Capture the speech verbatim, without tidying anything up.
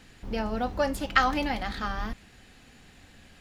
เดี๋ยวรบกวนเช็คเอาท์ให้หน่อยนะคะ